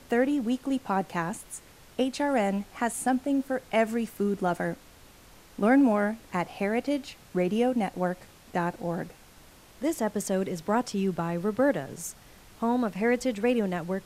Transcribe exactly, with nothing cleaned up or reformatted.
thirty weekly podcasts, H R N has something for every food lover. Learn more at heritage radio network dot org. This episode is brought to you by Roberta's, home of Heritage Radio Network